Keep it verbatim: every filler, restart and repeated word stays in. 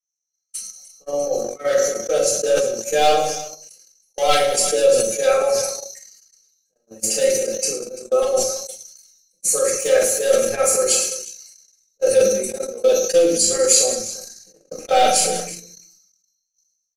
Oh, American Prince Devon cattle, Lions Devon cattle. And they've taken it to a new level. First calf Devon heifers that have begun to let tubes nurse on the pasture.